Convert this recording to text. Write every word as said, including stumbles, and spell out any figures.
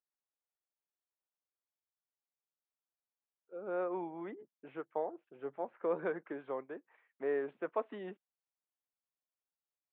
Heu, oui, je pense, je pense que que j'en ai, mais je sais pas si